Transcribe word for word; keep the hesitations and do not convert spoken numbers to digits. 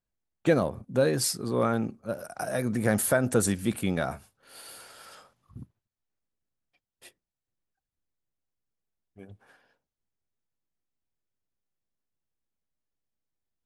Genau, da ist so ein, äh, eigentlich ein Fantasy-Wikinger. Ja.